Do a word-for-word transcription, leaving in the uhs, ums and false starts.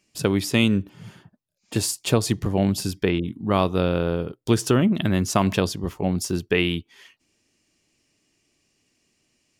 So we've seen just Chelsea performances be rather blistering, and then some Chelsea performances be